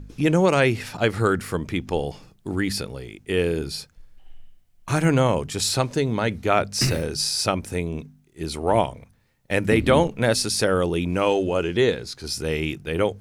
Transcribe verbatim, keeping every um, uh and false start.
You know what I, I've heard from people recently is, I don't know, just something my gut says something is wrong. And they mm-hmm. don't necessarily know what it is because they, they don't